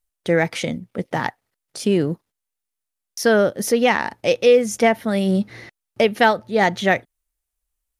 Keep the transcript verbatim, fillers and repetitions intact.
direction with that too. So so yeah, it is definitely. It felt yeah. Jar-